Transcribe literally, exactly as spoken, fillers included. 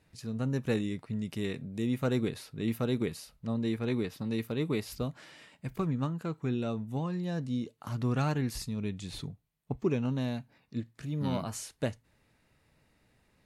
Ci sono tante prediche, quindi che devi fare questo, devi fare questo, non devi fare questo, non devi fare questo, e poi mi manca quella voglia di adorare il Signore Gesù. Oppure non è il primo mm. aspetto.